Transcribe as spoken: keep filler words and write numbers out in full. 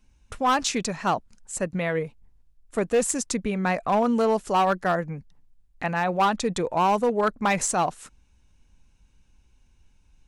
"'Twant you to help," said Mary, "for this is to be my own little flower garden, and I want to do all the work myself."